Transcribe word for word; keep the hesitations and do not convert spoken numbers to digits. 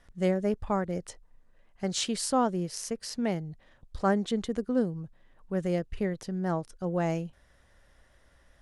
There they parted, and she saw these six men plunge into the gloom, where they appeared to melt away.